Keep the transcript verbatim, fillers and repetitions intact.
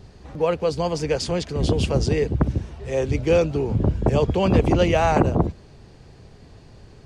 Agora com as novas ligações que nós vamos fazer, é, ligando é, Autônia, Vila Iara,